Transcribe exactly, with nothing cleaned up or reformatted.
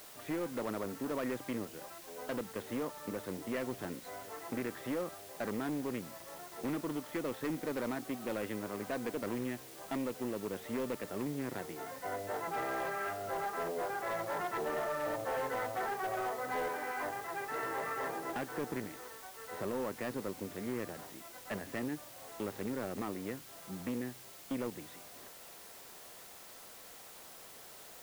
Acció de Bonaventura Vallespinosa. Adaptació de Santiago Sanz. Direcció Armand Bonill. Una producció del Centre Dramàtic de la Generalitat de Catalunya amb la col·laboració de Catalunya Ràdio. Acte primer. Saló a casa del conseller Agazzi. En escena, la senyora Amàlia, Vina i l'Audici.